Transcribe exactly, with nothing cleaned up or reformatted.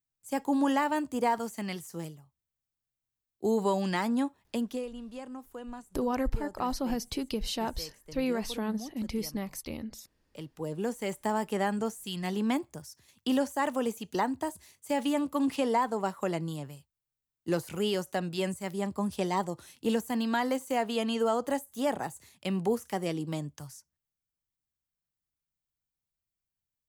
se acumulaban tirados en el suelo. Hubo un año en que el invierno fue más duro. The water park also has two gift shops, three restaurants, and two snack stands. El pueblo se estaba quedando sin alimentos y los árboles y plantas se habían congelado bajo la nieve. Los ríos también se habían congelado y los animales se habían ido a otras tierras en busca de alimentos.